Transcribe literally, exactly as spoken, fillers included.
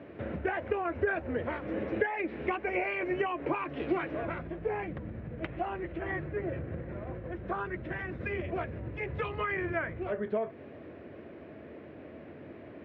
That's no investment. They got their hands in your pocket. What? Today, it's time to cash in. It's time to cash in. What? Get your money today. Like we talked.